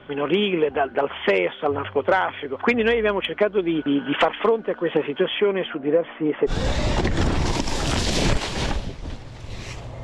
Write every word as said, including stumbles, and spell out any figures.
minorile, dal, dal sesso al narcotraffico. Quindi noi abbiamo cercato di, di, di far fronte a questa situazione su diversi settori.